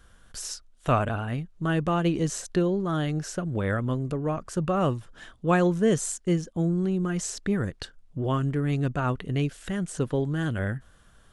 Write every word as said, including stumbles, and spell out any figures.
Psst, thought I, my body is still lying somewhere among the rocks above, while this is only my spirit, wandering about in a fanciful manner.